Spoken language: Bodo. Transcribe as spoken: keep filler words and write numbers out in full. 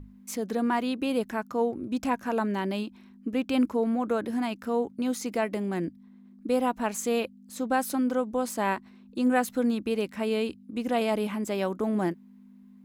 सोद्रोमारि बेरेखाखौ बिथा खालामनानै ब्रिटेइनखौ मदद होनायखौ नेवसिगारदोंमोन, बेराफारसे सुभाष चन्द्र बसआ इंराजफोरनि बेरेखायै बिग्रायारि हानजायाव दंमोन।